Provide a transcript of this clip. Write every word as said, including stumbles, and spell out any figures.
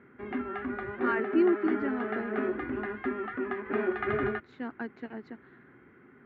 आरती होती है जहाँ पर? अच्छा अच्छा अच्छा।